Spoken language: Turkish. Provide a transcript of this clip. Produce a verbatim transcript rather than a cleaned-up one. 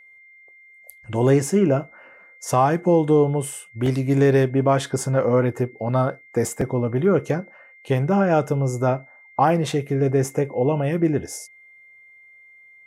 Dolayısıyla sahip olduğumuz bilgileri bir başkasına öğretip ona destek olabiliyorken kendi hayatımızda aynı şekilde destek olamayabiliriz.